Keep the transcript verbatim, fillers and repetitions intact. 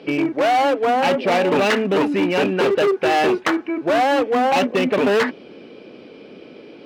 Well, well, I try to run, but see, I'm not that fast. Well, well, I think I'm first.